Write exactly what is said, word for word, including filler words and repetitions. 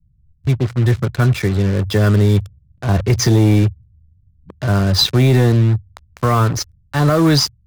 people from different countries, you know, Germany, uh, Italy, uh, Sweden, France, and I was